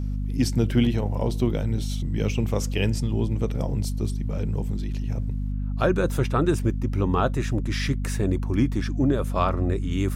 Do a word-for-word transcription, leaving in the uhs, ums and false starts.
ist natürlich auch Ausdruck eines ja schon fast grenzenlosen Vertrauens, das die beiden offensichtlich hatten. Albert verstand es mit diplomatischem Geschick, seine politisch unerfahrene Ehefrau